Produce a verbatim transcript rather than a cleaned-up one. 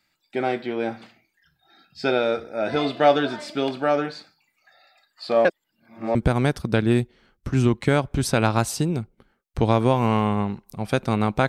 Good night, Julia. Instead of uh, Hills Brothers, it's Spills Brothers. So... Ça va me permettre d'aller plus au cœur, plus à la racine, pour avoir un, en fait, un impact